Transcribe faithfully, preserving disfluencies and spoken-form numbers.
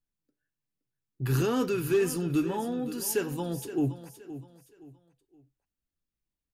Grain de vaison demande, servante au cou.